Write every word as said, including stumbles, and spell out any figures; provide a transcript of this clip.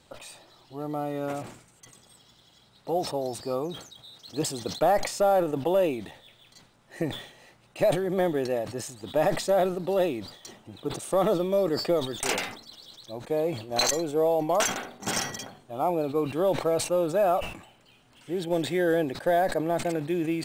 where my uh, bolt holes go. This is the back side of the blade. Got to remember that. This is the back side of the blade. You put the front of the motor cover to it. Okay, now those are all marked. And I'm going to go drill press those out. These ones here are in the crack. I'm not going to do these